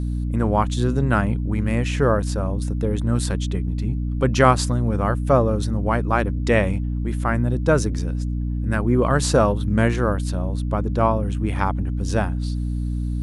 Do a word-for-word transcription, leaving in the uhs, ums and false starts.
In the watches of the night, we may assure ourselves that there is no such dignity, but jostling with our fellows in the white light of day, we find that it does exist, and that we ourselves measure ourselves by the dollars we happen to possess.